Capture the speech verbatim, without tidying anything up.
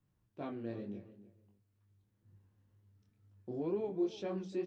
تمرني غروب الشمس